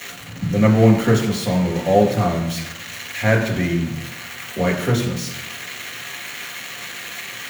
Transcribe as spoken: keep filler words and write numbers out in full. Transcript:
The number one Christmas song of all times had to be White Christmas.